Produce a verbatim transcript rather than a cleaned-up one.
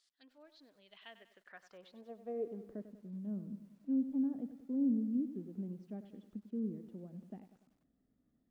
Unfortunately, the habits of crustaceans are very imperfectly known, and we cannot explain the uses of many structures peculiar to one sex.